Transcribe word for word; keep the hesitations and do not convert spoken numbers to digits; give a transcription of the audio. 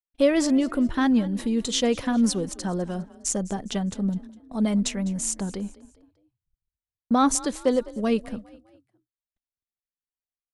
"Here is a new companion for you to shake hands with, Tulliver," said that gentleman on entering the study. "Master Philip Wakem."